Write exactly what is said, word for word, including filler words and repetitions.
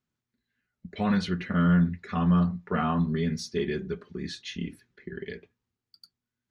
Upon his return, Brown reinstated the police chief.